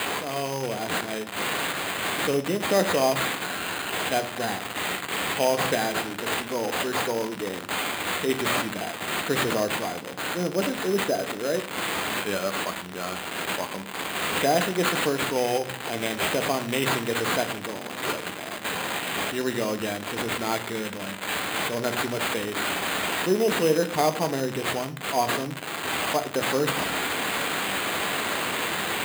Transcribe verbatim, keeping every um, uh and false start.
Oh, last night. So the game starts off, that's that. Paul Stastny gets the goal, first goal of the game. Hate to see that. Chris's arch rival. Was it? It was Stastny, right? Yeah, that fucking guy. Fuck him. Stastny gets the first goal, and then Stefan Mason gets the second goal. Here we go again. This is not good. Like, don't have too much faith. Three minutes later, Kyle Palmieri gets one. Awesome. But the first one.